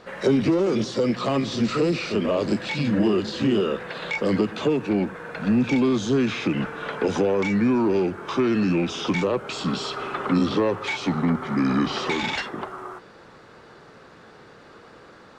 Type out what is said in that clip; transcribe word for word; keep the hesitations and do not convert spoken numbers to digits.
Endurance and concentration are the key words here, and the total utilization of our neurocranial synapses is absolutely essential.